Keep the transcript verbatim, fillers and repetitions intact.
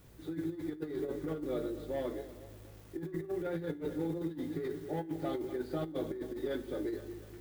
Tryck icke ned och plundra den svage. I det goda hemmet råder likhet, omtanke, samarbete, hjälpsamhet.